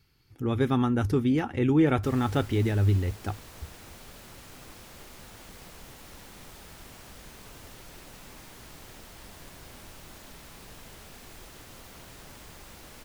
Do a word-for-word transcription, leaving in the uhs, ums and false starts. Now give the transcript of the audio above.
Lo aveva mandato via e lui era tornato a piedi alla villetta.